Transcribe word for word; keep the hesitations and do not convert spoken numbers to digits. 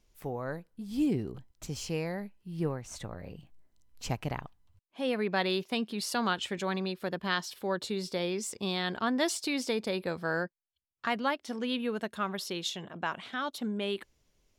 for you to share your story. Check it out. Hey, everybody. Thank you so much for joining me for the past four Tuesdays. And on this Tuesday Takeover, I'd like to leave you with a conversation about how to make